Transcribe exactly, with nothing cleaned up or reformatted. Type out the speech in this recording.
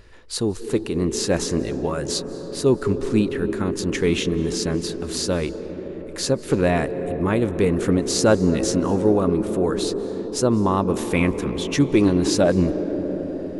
So thick and incessant it was, so complete her concentration in the sense of sight. Except for that, it might have been, from its suddenness and overwhelming force, some mob of phantoms trooping on the sudden